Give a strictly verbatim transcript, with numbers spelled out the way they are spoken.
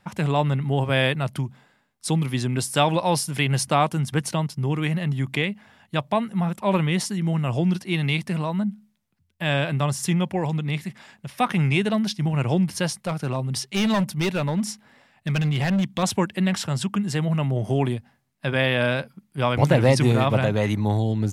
achtig landen mogen wij naartoe zonder visum. Dus hetzelfde als de Verenigde Staten, Zwitserland, Noorwegen en de U K. Japan mag het allermeeste, die mogen naar honderdeenennegentig landen. Uh, en dan is Singapore honderdnegentig. De fucking Nederlanders, die mogen naar honderdzesentachtig landen. Dus één land meer dan ons. En ben in die handy passport index gaan zoeken, zij mogen naar Mongolië. En wij, uh, ja, wij Wat hebben wij, de, wat hebben wij die Mongolen